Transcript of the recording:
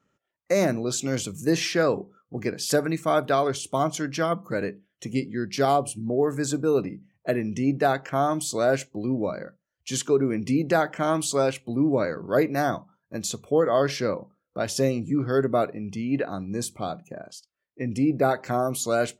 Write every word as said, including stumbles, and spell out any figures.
And listeners of this show will get a seventy-five dollars sponsored job credit to get your jobs more visibility at Indeed.com slash Blue Wire. Just go to Indeed.com slash Blue Wire right now and support our show by saying you heard about Indeed on this podcast. Indeed.com slash